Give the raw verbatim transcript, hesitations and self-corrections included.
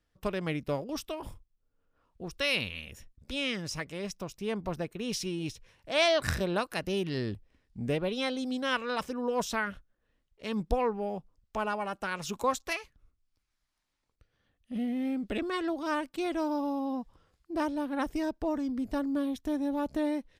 Doctor Emérito Augusto, ¿usted piensa que estos tiempos de crisis el gelocatil debería eliminar la celulosa en polvo para abaratar su coste? En primer lugar, quiero dar las gracias por invitarme a este debate